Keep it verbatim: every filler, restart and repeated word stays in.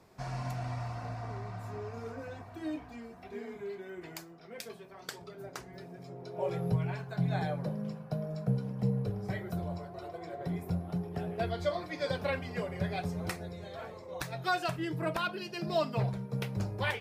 A me piace tanto quella che mi vende su quarantamila euro. Sai questo va per quarantamila per Instagram? Dai, facciamo un video da tre milioni, ragazzi. La cosa più improbabile del mondo.